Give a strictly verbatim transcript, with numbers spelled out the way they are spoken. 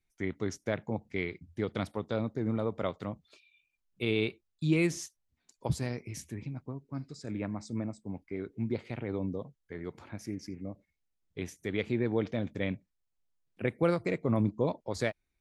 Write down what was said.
este, puede estar como que tío, transportándote de un lado para otro. Eh, y es, o sea, este, déjenme acuerdo cuánto salía más o menos como que un viaje redondo, te digo por así decirlo, este viaje y de vuelta en el tren. Recuerdo que era económico, o sea,